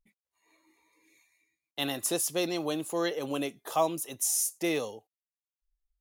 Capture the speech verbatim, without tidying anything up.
and anticipating and waiting for it, and when it comes, it's still